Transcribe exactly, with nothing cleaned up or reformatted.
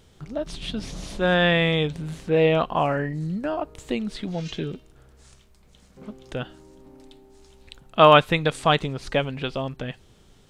let's just say there are not things you want to... What the... Oh, I think they're fighting the scavengers, aren't they?